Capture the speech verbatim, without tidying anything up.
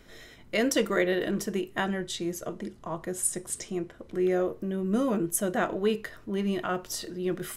integrated into the energies of the August sixteenth Leo new moon. So that week leading up to, you know, before